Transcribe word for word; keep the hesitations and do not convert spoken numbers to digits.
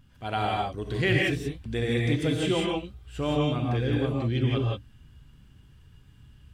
Para protegerse de esta infección son mantener un antivirus